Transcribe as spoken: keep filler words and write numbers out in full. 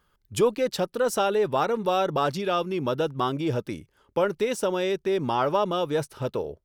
જો કે છત્રસાલે વારંવાર બાજી રાવની મદદ માંગી હતી, પણ તે સમયે તે માળવામાં વ્યસ્ત હતો.